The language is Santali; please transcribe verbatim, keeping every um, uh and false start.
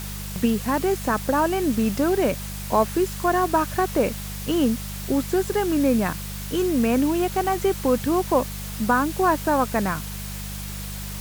ᱵᱤᱦᱟᱨ ᱨᱮ ᱥᱟᱯᱲᱟᱣ ᱞᱮᱱ ᱵᱤᱰᱟᱹᱣ ᱨᱮ ᱚᱯᱷᱤᱥ ᱠᱚᱨᱟᱣ ᱵᱟᱠᱷᱨᱟᱛᱮ ᱤᱧ ᱩᱥᱟᱹᱥ ᱨᱮ ᱢᱤᱱᱟᱹᱧᱟ ᱾ ᱤᱧ ᱢᱮᱱ ᱦᱩᱭ ᱟᱠᱟᱱᱟ ᱡᱮ ᱯᱟᱹᱴᱷᱩᱣᱟᱹ ᱠᱚ ᱵᱟᱝ ᱠᱚ ᱟᱥᱟᱣ ᱟᱠᱟᱱᱟ ᱾